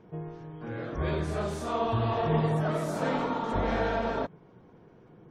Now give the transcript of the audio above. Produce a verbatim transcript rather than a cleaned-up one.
There is a song.